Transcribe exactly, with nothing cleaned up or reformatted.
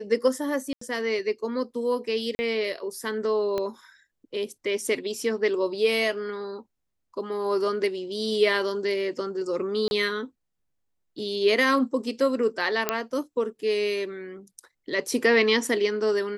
de cosas así, o sea, de, de cómo tuvo que ir eh, usando este, servicios del gobierno, como dónde vivía, dónde, dónde dormía. Y era un poquito brutal a ratos porque mmm, la chica venía saliendo de un,